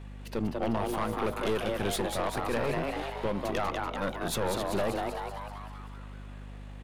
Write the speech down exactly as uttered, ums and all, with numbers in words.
een onafhankelijk eerlijk resultaat te krijgen. Want ja, uh, zoals blijkt,